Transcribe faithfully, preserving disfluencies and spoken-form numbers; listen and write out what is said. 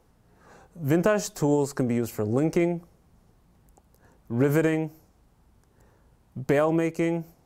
Vintage tools can be used for linking, riveting, bail making,